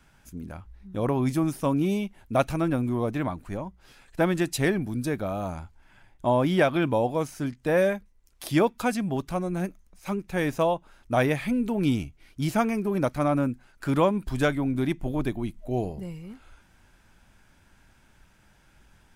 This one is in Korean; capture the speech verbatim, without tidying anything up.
있습니다. 여러 의존성이 나타나는 연구 결과들이 많고요. 그다음에 이제 제일 문제가 어, 이 약을 먹었을 때 기억하지 못하는 행, 상태에서 나의 행동이 이상 행동이 나타나는 그런 부작용들이 보고되고 있고 네.